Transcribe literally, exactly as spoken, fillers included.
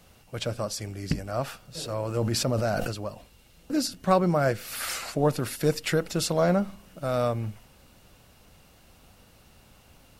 which I thought seemed easy enough. So there'll be some of that as well. This is probably my fourth or fifth trip to Salina. Um,